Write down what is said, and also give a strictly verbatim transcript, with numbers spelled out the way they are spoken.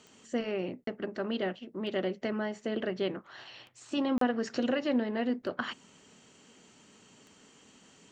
de, de pronto a mirar, mirar el tema este del relleno. Sin embargo, es que el relleno de Naruto, ay,